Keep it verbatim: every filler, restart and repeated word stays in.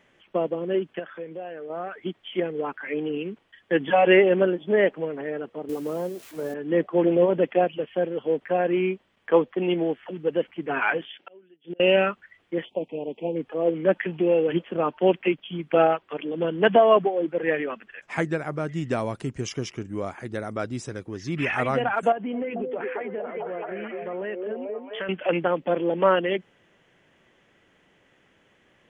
سوپابانەی کە خوێندایەوە هیچیان واقعی نین. جارێ ئێمە لجنەیەکمان هەیە لە پەرلەمان لێکۆڵینەوە دەکات لەسەر هۆکاری کەوتنی مووسڵ بەدەستی داعش. ئەو لجنەیە ئێستا کارەکانی تەواو نەکردووە و هیچ راپۆرتێکی بە پەرلەمان نەداوە بۆ ئەوی بڕیاریوا بدرێت. حەیدەر عەبادی داواکەی پێشکەش کردووە. حەیدەر عەبادی سەرۆکوەزیری عێراق. حەیدەر عەبادی نەیگوتووە. حەیدەر عەبادی دەڵێتن چەند ئەندام پەرلەمانێک